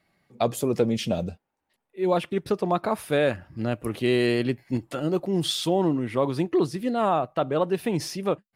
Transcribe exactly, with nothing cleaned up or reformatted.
absolutamente nada. Eu acho que ele precisa tomar café, né? Porque ele anda com sono nos jogos, inclusive na tabela defensiva.